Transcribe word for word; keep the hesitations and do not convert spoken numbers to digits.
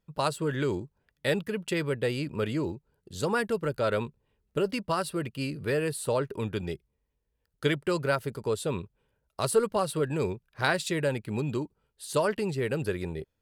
పాస్వర్డ్లు ఎన్క్రిప్ట్ చేయబడ్డాయి మరియు జొమాటో ప్రకారం, ప్రతి పాస్వర్డ్కి వేరే 'సాల్ట్' ఉంటుంది, క్రిప్టోగ్రాఫిక్ కోసం, అసలు పాస్వర్డ్ను హ్యాష్ చేయడానికి ముందు సాల్టింగ్ చేయడం జరిగింది.